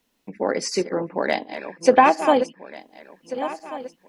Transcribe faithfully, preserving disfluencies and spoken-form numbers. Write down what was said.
for is super important. So that's like, so that's like